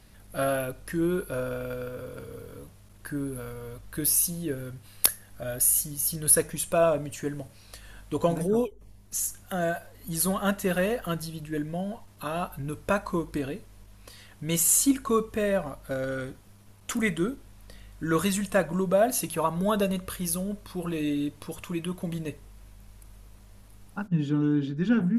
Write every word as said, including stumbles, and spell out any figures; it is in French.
euh, que, euh, que, euh, que si, euh, euh, si, s'ils ne s'accusent pas mutuellement. Donc en D'accord. gros, c- un- ils ont intérêt individuellement à ne pas coopérer, mais s'ils coopèrent euh, tous les deux, le résultat global, c'est qu'il y aura moins d'années de prison pour, les, pour tous les deux combinés. Ah, mais je- j'ai déjà vu